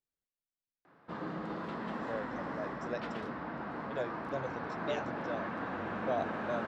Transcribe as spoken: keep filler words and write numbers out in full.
very kind of like intellectual. You know, none of them is better than John, but um,